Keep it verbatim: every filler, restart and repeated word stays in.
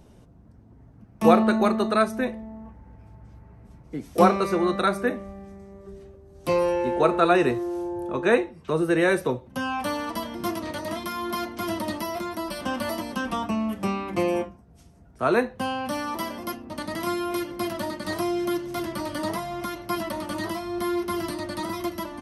Cuarta, cuarto traste. Y cuarta, segundo traste. Y cuarta al aire. ¿Ok? Entonces sería esto. ¿Sale?